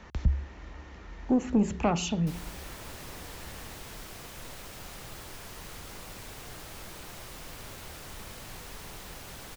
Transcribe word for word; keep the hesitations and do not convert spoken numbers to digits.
уф не спрашивай